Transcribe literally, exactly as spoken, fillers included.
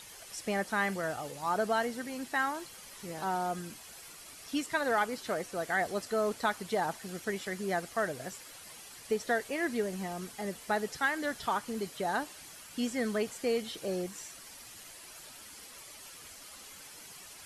span of time where a lot of bodies are being found. Yeah. Um, he's kind of their obvious choice. They're like, all right, let's go talk to Jeff because we're pretty sure he has a part of this. They start interviewing him, and it's, by the time they're talking to Jeff, he's in late-stage AIDS.